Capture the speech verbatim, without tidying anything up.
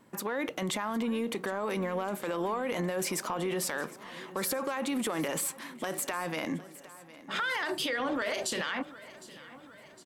God's Word and challenging you to grow in your love for the Lord and those He's called you to serve. We're so glad you've joined us. Let's dive in. Hi, I'm Carolyn Rich, and I'm